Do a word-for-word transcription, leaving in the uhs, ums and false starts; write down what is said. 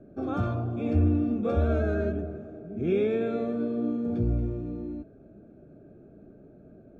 Mockingbird Hill.